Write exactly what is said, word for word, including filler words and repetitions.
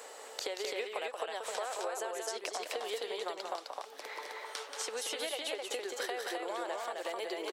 qui avait eu lieu pour la première fois au hasard ludique en février deux mille vingt-trois. Si vous suiviez l'actualité de près ou de loin à la fin de l'année deux mille